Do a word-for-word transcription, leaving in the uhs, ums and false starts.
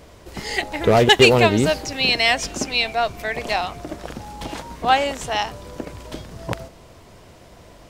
Everybody Do I get one comes of these? up to me and asks me about Vertigo. Why is that?